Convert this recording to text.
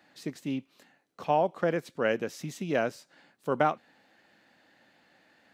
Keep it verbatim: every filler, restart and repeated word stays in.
sixty call credit spread, a C C S, for about